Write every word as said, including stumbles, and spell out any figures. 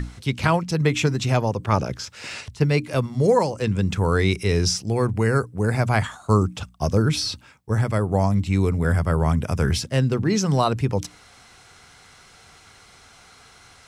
You count and make sure that you have all the products. To make a moral inventory is, Lord, where where have I hurt others? Where have I wronged you, and where have I wronged others? And the reason a lot of people t-